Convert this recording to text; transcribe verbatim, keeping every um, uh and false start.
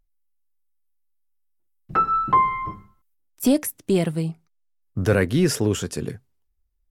Текст первый. Дорогие слушатели!